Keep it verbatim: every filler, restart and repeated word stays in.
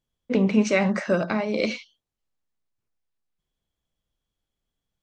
饼听起来很可爱耶。